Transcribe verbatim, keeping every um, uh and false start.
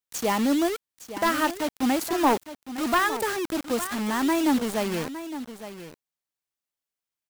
थियानोमोन। दा हार सायख'नाय समाव गोबां जाहोनफोरखौ सानना नायनांगौ जायो।